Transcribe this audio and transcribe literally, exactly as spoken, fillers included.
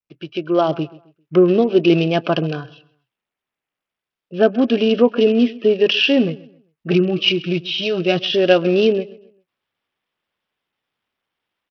и пятиглавый был новый для меня Парнас. Забуду ли его кремнистые вершины, гремучие ключи, увядшие равнины?